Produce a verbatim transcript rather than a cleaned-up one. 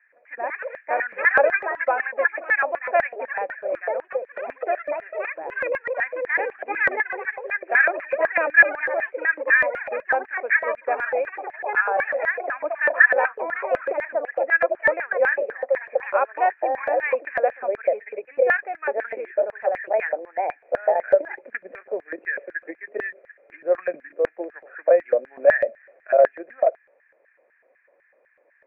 কারণ ভারত এবং বাংলাদেশের চমৎকার একটি ম্যাচ হয়ে গেল, কারণ এটাকে আমরা মনে করছিলাম যে দুর্দান্ত প্রতিযোগিতা হবে আর চমৎকার খেলা দুঃখজনক হলেও জানি আপনার কি মনে হয় এই খেলা সম্পর্কে বিতর্কের মাধ্যমে শেষ হলো খেলাটি কেমন? বিতর্ক হয়েছে আসলে ক্রিকেটে এই ধরনের বিতর্ক সবসময় জন্ম নেয়, যদিও